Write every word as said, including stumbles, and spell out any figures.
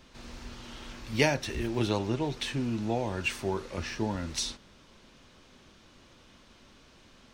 Yet it was a little too large for assurance.